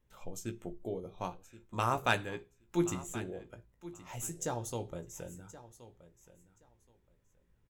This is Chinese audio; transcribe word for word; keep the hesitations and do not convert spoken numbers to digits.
口试不过的话，麻烦的不仅是我们，还是教授本身啊。